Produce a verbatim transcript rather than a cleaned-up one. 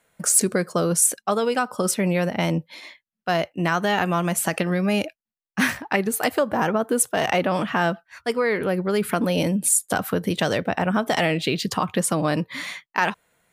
super close, although we got closer near the end. But now that I'm on my second roommate, I just I feel bad about this, but I don't have like we're like really friendly and stuff with each other, but I don't have the energy to talk to someone at